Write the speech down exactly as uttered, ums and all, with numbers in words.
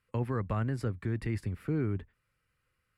overabundance of good tasting food